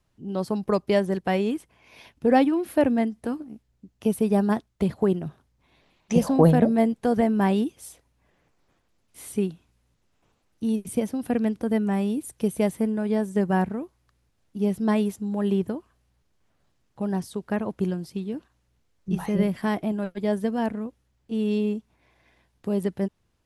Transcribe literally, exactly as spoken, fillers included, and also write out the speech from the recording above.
no son propias del país, pero hay un fermento que se llama tejuino y es un Tejueno. fermento de maíz, sí, y sí es un fermento de maíz que se hace en ollas de barro y es maíz molido con azúcar o piloncillo y se Vale. deja en ollas de barro y pues depende.